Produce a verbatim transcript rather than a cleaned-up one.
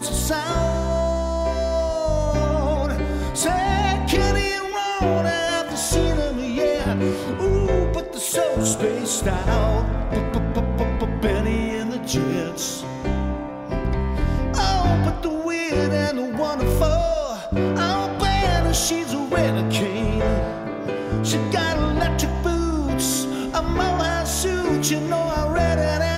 sound. Say, Kenny and Ron, I haven't seen them yet. Ooh, but they're so spaced out. Benny and the Jets. Oh, but the weird and the wonderful. Oh, Benny, she's a renegade. She got electric boots, a mohawk suit, you know I read it.